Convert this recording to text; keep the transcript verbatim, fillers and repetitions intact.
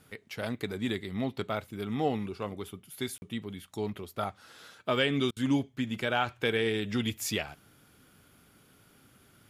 E c'è anche da dire che in molte parti del mondo, diciamo, questo stesso tipo di scontro sta avendo sviluppi di carattere giudiziario.